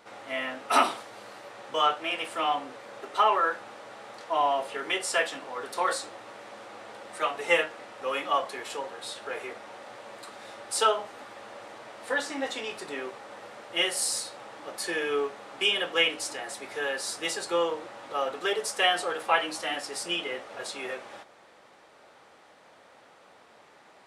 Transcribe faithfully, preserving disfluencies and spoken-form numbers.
and but mainly from the power of your midsection or the torso, from the hip going up to your shoulders right here. So first thing that you need to do is to be in a bladed stance, because this is go uh, the bladed stance or the fighting stance is needed as you